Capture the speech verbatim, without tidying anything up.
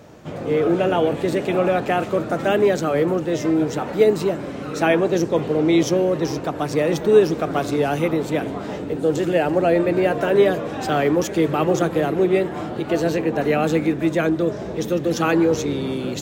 Eh, una labor que sé que no le va a quedar corta a Tania, sabemos de su sapiencia, sabemos de su compromiso, de su capacidad de estudio, de su capacidad gerencial. Entonces le damos la bienvenida a Tania, sabemos que vamos a quedar muy bien y que esa secretaría va a seguir brillando estos dos años y